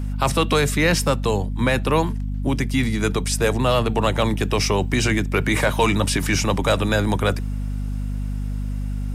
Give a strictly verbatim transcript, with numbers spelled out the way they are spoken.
Αυτό το ευφιέστατο μέτρο, ούτε και οι ίδιοι δεν το πιστεύουν, αλλά δεν μπορούν να κάνουν και τόσο πίσω, γιατί πρέπει οι χαχόλοι να ψηφίσουν από κάτω Νέα Δημοκρατία.